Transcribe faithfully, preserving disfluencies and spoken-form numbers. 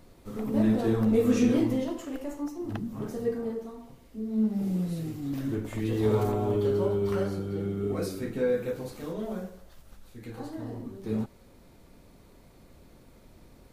On Mais vous jouez déjà tous les quatre ensemble? ouais. Ça fait combien de temps? mmh. Depuis euh, quatorze, treize euh... Ouais, ça fait quatorze quinze ans, ouais. Ça fait quatorze quinze ans.